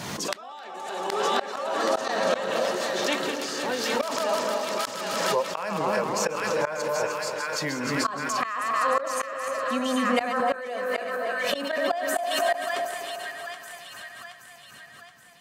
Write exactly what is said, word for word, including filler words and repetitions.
Well, I move that we set up a task force to... A task force? You mean you've never heard of paper clips?